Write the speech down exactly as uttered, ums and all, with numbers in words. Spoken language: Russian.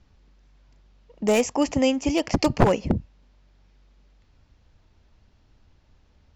да искусственный интеллект тупой